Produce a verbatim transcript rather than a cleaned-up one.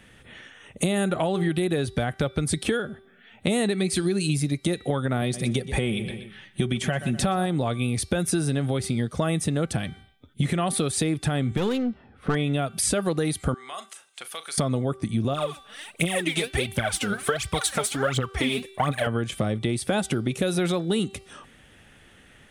And all of your data is backed up and secure. And it makes it really easy to get organized and get paid. You'll be tracking time, logging expenses, and invoicing your clients in no time. You can also save time billing, freeing up several days per month to focus on the work that you love, and you get paid faster. FreshBooks customers are paid on average five days faster because there's a link